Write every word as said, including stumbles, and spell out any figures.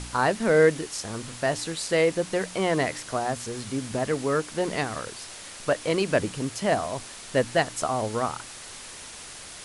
I've heard that some professors say that their annex classes do better work than ours, but anybody can tell that that's all rot.